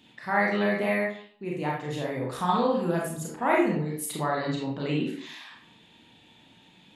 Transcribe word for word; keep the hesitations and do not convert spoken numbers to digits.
Cardler there. We have the actor Jerry O'Connell, who had some surprising roots to Ireland, you won't believe.